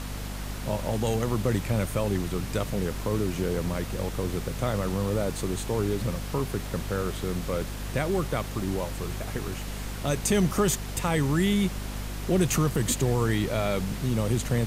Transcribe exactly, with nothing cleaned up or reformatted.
Uh, although everybody kind of felt he was a, definitely a protege of Mike Elko's at the time. I remember that, so the story isn't a perfect comparison, but that worked out pretty well for the Irish. Uh, Tim, Chris Tyree, what a terrific story. Uh, you know, his transfer